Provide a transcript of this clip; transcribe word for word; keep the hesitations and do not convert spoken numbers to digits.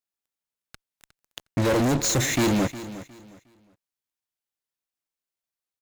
вернуться в фильмы